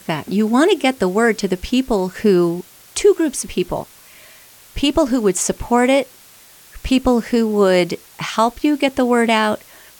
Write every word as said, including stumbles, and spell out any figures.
that. You want to get the word to the people who, two groups of people, people who would support it, people who would help you get the word out,